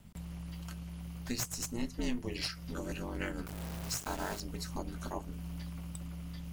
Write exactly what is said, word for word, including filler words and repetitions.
«Ты стеснять меня будешь?» — говорил Левин, стараясь быть хладнокровным.